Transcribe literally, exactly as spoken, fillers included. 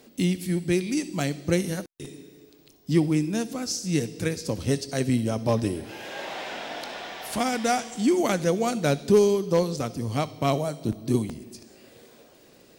If you believe my prayer, you will never see a trace of H I V in your body. Father, you are the one that told us that you have power to do it.